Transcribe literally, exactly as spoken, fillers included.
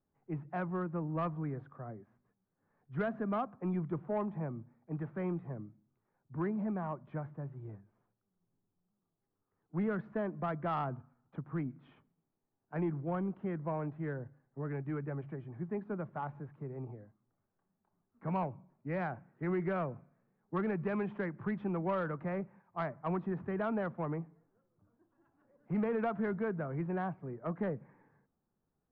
is ever the loveliest Christ. Dress him up, and you've deformed him and defamed him. Bring him out just as he is. We are sent by God to preach. I need one kid volunteer, and we're going to do a demonstration. Who thinks they're the fastest kid in here? Come on. Yeah, here we go. We're going to demonstrate preaching the word, okay? All right, I want you to stay down there for me. He made it up here good, though. He's an athlete. Okay.